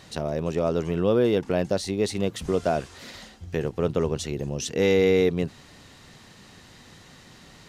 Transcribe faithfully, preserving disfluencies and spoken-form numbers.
O sea, hemos llegado al dos mil nueve y el planeta sigue sin explotar, pero pronto lo conseguiremos. Eh,